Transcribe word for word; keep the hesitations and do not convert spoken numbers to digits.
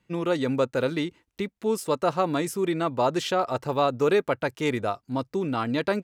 ಹದಿನೆಂಟುನೂರ ಎಂಬತ್ತರಲ್ಲಿ, ಟಿಪ್ಪು ಸ್ವತಃ ಮೈಸೂರಿನ ಬಾದ್ ಷಾ ಅಥವಾ ದೊರೆ ಪಟ್ಟಕ್ಕೇರಿದ ಮತ್ತು ನಾಣ್ಯ ಟಂಕಿಸಿದ.